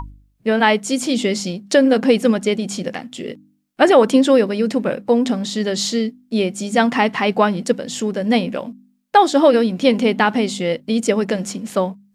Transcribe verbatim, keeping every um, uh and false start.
原来机器学习真的可以这么接地气的感觉。而且我听说有个 YouTuber 工程师的诗也即将开拍关于这本书的内容，到时候有影片可以搭配学，理解会更轻松。